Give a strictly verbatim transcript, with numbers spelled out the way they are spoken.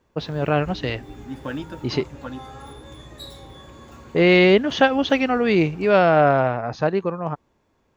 Cosa medio raro, no sé. ¿Y Juanito? Y sí. Juanito. Eh, no, vos sabés que no lo vi. Iba a salir con unos